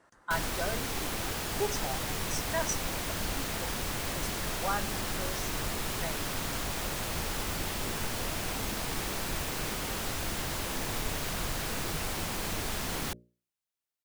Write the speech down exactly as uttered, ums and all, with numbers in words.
I'm going to sit on and discuss with the people as one person thing.